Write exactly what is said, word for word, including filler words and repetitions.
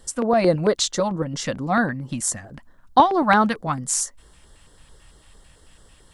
It's the way in which children should learn, he said, all around at once.